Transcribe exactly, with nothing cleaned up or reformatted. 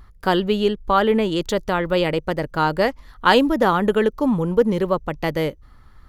கல்வியில் பாலின ஏற்றத்தாழ்வை அடைப்பதற்காக ஐம்பது ஆண்டுகளுக்கும் முன்பு நிறுவப்பட்டது.